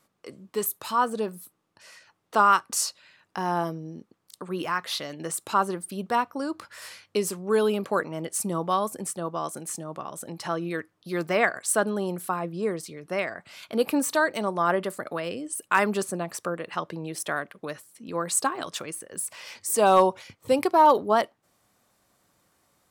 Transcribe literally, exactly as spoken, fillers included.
this positive thought um, reaction, this positive feedback loop is really important, and it snowballs and snowballs and snowballs until you're you're there. Suddenly in five years, you're there. And it can start in a lot of different ways. I'm just an expert at helping you start with your style choices. So think about what